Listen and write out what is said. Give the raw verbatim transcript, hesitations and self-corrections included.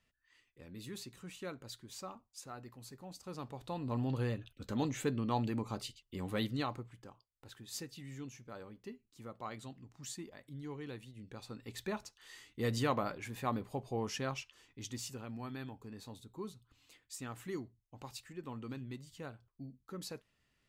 Et à mes yeux, c'est crucial, parce que ça, ça a des conséquences très importantes dans le monde réel, notamment du fait de nos normes démocratiques. Et on va y venir un peu plus tard. Parce que cette illusion de supériorité, qui va par exemple nous pousser à ignorer l'avis d'une personne experte, et à dire bah, « je vais faire mes propres recherches, et je déciderai moi-même en connaissance de cause », c'est un fléau, en particulier dans le domaine médical, où, comme ça